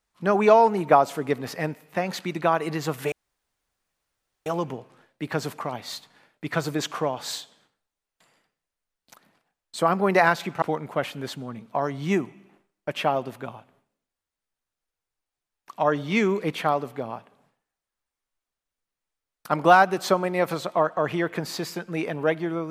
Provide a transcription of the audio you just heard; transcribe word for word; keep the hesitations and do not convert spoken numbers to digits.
No, we all need God's forgiveness, and thanks be to God, it is available because of Christ, because of his cross. So I'm going to ask you an important question this morning. Are you a child of God? Are you a child of God? I'm glad that so many of us are, are here consistently and regularly.